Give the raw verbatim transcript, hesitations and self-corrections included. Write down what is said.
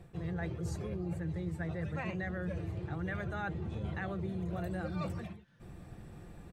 And like with schools and things like that, but right. you never, I would never thought I would be one of them.